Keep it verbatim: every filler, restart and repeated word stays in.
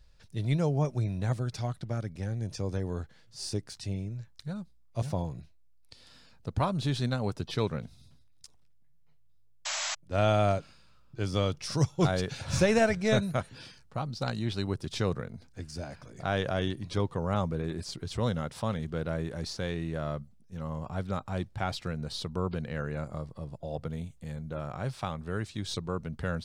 And you know what we never talked about again until they were sixteen? Yeah. A yeah. phone. The problem's usually not with the children. That is a truth. I, Say that again. Problem's not usually with the children. Exactly. I, I joke around, but it's it's really not funny. But I, I say, uh, you know, I've not I pastor in the suburban area of, of Albany, and uh, I've found very few suburban parents